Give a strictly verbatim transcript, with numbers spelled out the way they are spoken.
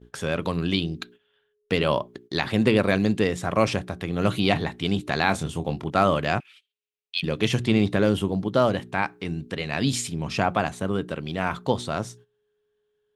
acceder con un link, pero la gente que realmente desarrolla estas tecnologías las tiene instaladas en su computadora, y lo que ellos tienen instalado en su computadora está entrenadísimo ya para hacer determinadas cosas,